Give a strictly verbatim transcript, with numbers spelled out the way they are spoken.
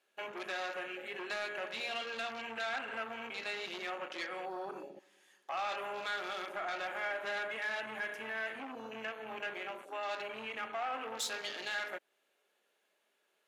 جذاذا إلا كبيرا لهم لعلهم إليه يرجعون قالوا من فعل هذا بآلهتنا إنه لمن الظالمين قالوا سمعنا